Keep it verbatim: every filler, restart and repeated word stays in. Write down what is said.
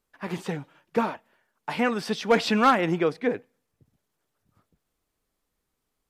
I can say, God, I handled the situation right. And he goes, good.